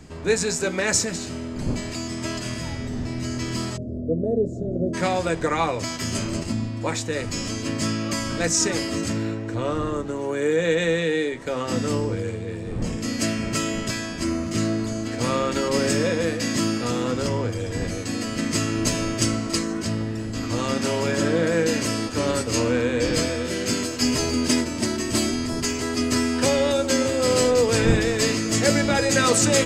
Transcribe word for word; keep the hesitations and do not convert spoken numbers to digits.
This is the message. The medicine we call the Graal. Watch that. Let's sing. Gone away, gone away. Gone away, gone away. Gone away, gone away. Gone away. Everybody now sing.